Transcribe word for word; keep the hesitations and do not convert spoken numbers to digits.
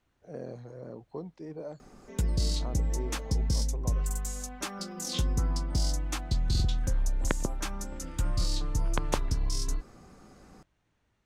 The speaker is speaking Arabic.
آه وكنت ايه بقى اعمل ايه، اقوم اطلع بس